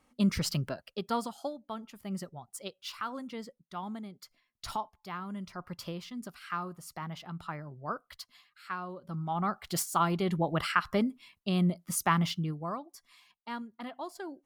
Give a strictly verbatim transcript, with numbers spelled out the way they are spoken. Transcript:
interesting book. It does a whole bunch of things at once. It challenges dominant top-down interpretations of how the Spanish Empire worked, how the monarch decided what would happen in the Spanish New World. Um, and it also